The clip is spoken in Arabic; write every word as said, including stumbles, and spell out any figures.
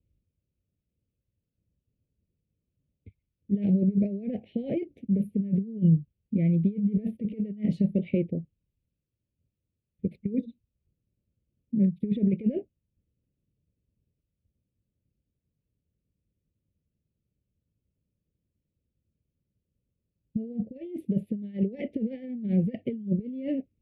لا هو بيبقى ورق حائط بس مدهون، يعني بيدي بس كده نقشة في الحيطة. شفتوش؟ ما شفتوش قبل كده؟ هو كويس بس مع الوقت بقى مع زق الموبيليا